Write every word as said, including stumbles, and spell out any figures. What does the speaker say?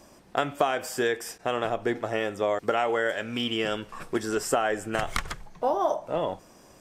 I'm five six. I don't know how big my hands are, but I wear a medium, which is a size not. Oh. Oh.